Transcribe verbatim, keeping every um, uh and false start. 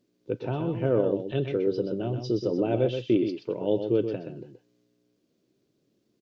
The town herald enters and announces a lavish feast for all to attend.